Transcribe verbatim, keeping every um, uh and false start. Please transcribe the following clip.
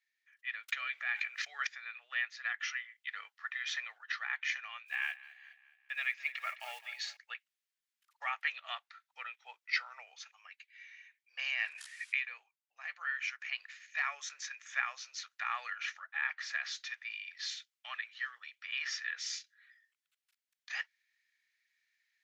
you know, going back and forth, and then the Lancet actually, you know, producing a retraction on that. And then I think about all these, like, cropping up, quote-unquote, journals, and I'm like, man, you know, libraries are paying thousands and thousands of dollars for access to these on a yearly basis. That